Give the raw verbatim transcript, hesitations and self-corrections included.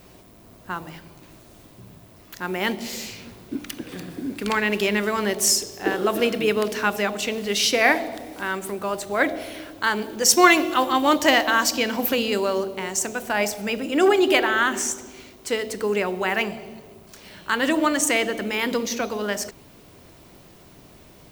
Amen. Amen. Good morning again, everyone. It's uh, lovely to be able to have the opportunity to share um, from God's Word. Um, this morning, I, I want to ask you, and hopefully you will uh, sympathise with me, but you know when you get asked to, to go to a wedding, and I don't want to say that the men don't struggle with this,